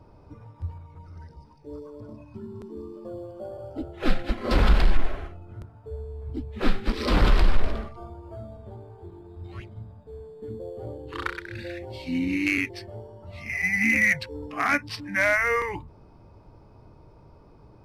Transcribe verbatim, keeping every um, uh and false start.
Heat! Heat! But no!